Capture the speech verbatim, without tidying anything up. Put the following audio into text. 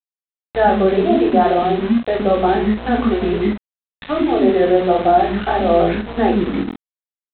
درباره دیگران قضاوت نکنید تا مورد رضایت قرار نگیرید.